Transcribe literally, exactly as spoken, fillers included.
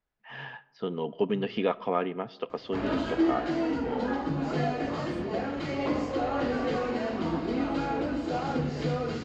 そのゴミの日が変わりますとか、そういうのとか、こう、